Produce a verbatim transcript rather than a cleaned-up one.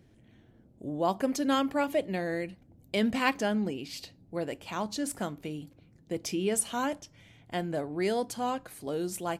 Welcome to Nonprofit Nerd, Impact Unleashed, where the couch is comfy, the tea is hot, and the real talk flows like